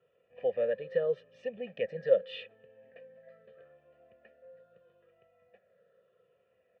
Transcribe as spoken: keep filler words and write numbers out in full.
For further details, simply get in touch.